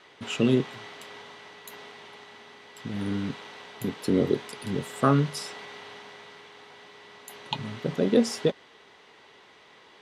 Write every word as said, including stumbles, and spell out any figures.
Actually, um, need to move it in the front. But I guess, yeah.